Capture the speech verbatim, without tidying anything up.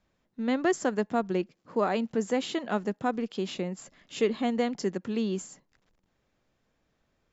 Members of the public who are in possession of the publications should hand them to the police.